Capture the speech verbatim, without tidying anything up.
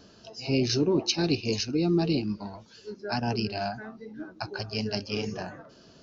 hejuru cyari hejuru y'amarembo ararira akagendagenda